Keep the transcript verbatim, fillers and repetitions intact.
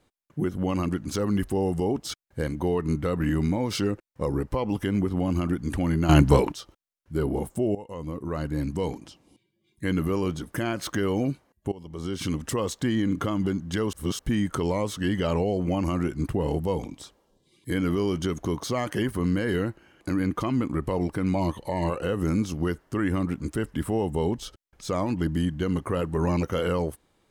with one hundred seventy-four votes, and Gordon W. Mosher, a Republican, with one hundred twenty-nine votes. There were four other write-in votes. In the village of Catskill, for the position of trustee, incumbent Joseph P. Kolosky got all one hundred twelve votes. In the village of Coxsackie, for mayor, an incumbent Republican Mark R. Evans with three hundred fifty-four votes soundly beat Democrat Veronica L.